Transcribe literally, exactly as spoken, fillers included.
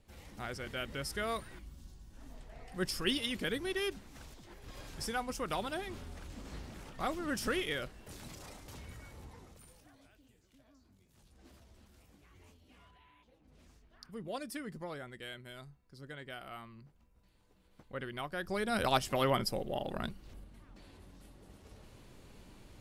Nice, a dead Disco. Retreat? Are you kidding me, dude? You see how much we're dominating? Why would we retreat here? If we wanted to, we could probably end the game here. Because we're going to get, um... Wait, did we not get cleaner? Oh, I should probably went into a wall, right?